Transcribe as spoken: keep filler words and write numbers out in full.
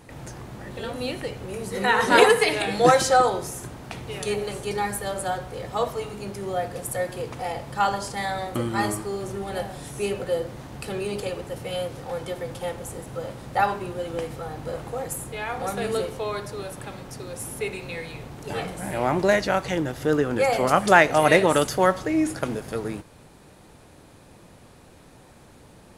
Working on music. Music. Music. More shows. Yeah. Getting getting ourselves out there. Hopefully we can do like a circuit at college towns and mm-hmm. high schools. We want to yes. be able to communicate with the fans on different campuses, but that would be really, really fun. But of course, yeah, I would say look forward to us coming to a city near you. Yes. Right. Well, I'm glad y'all came to Philly on this yes. tour. I'm like, oh, yes. they go to a tour. Please come to Philly.